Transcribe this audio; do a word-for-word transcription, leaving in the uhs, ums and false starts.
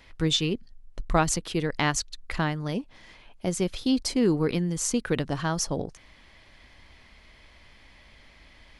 Brigitte, the prosecutor asked kindly, as if he too were in the secret of the household.